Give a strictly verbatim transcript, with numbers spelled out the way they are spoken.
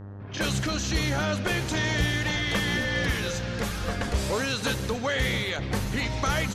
Just cause she has big titties, or is it the way he bites